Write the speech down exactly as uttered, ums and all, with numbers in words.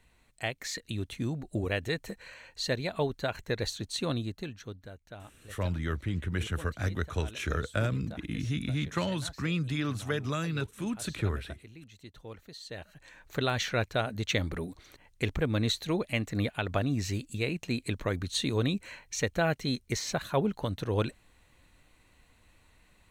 X, YouTube u Reddit ser jaqgħu taħt ir-restrizzjonijiet il-ġodda ta' From the European Commissioner for Agriculture, um, he, he draws Green Deal's red line at food security. Il-liġi tidħol fis-seħħ fil-għaxra ta' Diċembru. Il-Prim Ministru Anthony Albanese jgħid li l-projbizzjoni se tagħti s-saħħa u l-kontroll